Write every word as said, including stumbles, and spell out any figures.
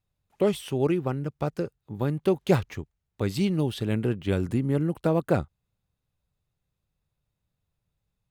تۄہہ سورُے وننہٕ پتہٕ ؤنۍتَو کیاہ چُھ پٔزی نوٚو سلنڈر جلدی میلنُك توقع؟